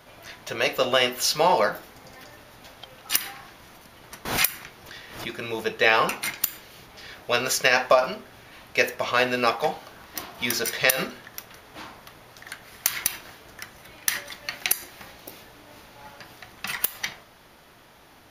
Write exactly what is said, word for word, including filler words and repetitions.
To make the length smaller, you can move it down. When the snap button gets behind the knuckle, use a pin